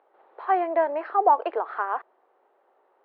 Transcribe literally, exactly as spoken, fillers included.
พลอยยังเดินไม่เข้าบล็อกอีกเหรอคะ